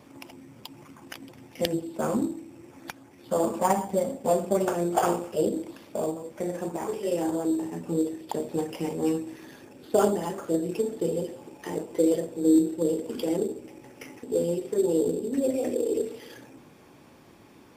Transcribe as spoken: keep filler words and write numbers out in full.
and some. So that's it, one forty-nine point eight. So we're going to come back. Yeah, I'm back. Let me just adjust my camera. So I'm back, so as you can see, I did lose weight again. Yay for me. Yay.